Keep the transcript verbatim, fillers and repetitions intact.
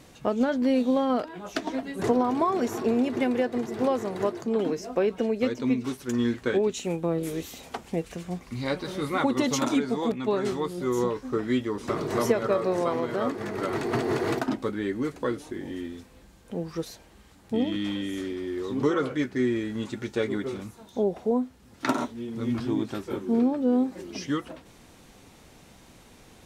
Однажды игла поломалась, и мне прям рядом с глазом воткнулась. Поэтому я поэтому теперь быстро не летает. Очень боюсь этого. Я это все знаю, хоть очки покупаю. На производстве видел сам. Всякое бывало, да? Разные, да? И по две иглы в пальцы, и... Ужас. И лбы разбиты нити притягиватели. Ого. Вот так вот. Ну да. Шьют.